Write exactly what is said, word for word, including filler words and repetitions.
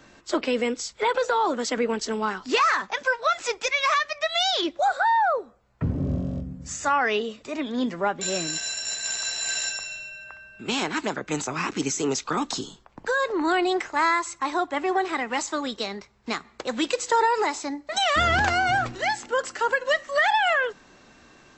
It's okay, Vince. It happens to all of us every once in a while. Yeah, and for once it didn't happen to me! Woohoo! Sorry, didn't mean to rub it in. Man, I've never been so happy to see Miss Grokey. Good morning, class. I hope everyone had a restful weekend. Now, if we could start our lesson... Yeah! This book's covered with letters!